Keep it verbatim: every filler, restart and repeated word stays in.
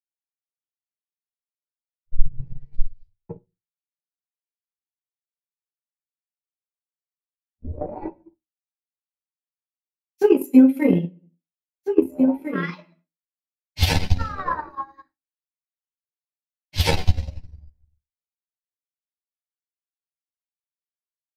Please feel free. Please feel free.